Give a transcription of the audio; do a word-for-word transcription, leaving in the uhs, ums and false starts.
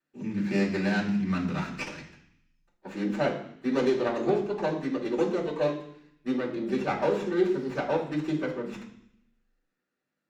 ungefähr gelernt, wie man Drachen steigt. Auf jeden Fall. Wie man den Drachen hochbekommt, wie man ihn runterbekommt, wie man ihn sicher auslöst. Das ist ja auch wichtig, dass man sich